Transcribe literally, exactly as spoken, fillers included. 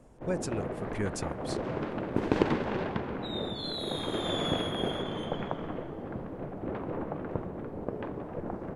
Where to look for pure types?